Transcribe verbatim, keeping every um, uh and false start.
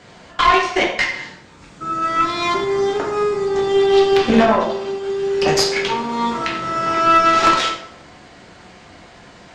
I think. No. That's true.